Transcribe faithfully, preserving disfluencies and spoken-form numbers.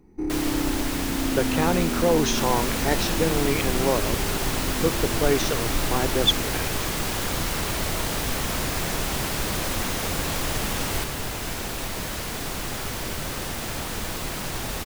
The Counting Crows song "Accidentally in Love" took the place of "My Best Friend."